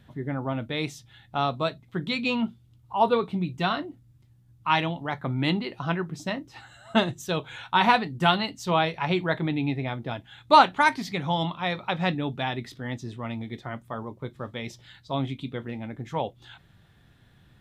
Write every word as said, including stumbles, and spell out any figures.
if you're going to run a bass. Uh, but for gigging, although it can be done, I don't recommend it one hundred percent. So I haven't done it, so I, I hate recommending anything I haven't done. But practicing at home, I've, I've had no bad experiences running a guitar amplifier real quick for a bass, as long as you keep everything under control.